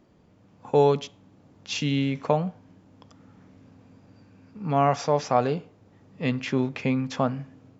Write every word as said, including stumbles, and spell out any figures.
Ho Chee Kong Maarof Salleh and Chew Kheng Chuan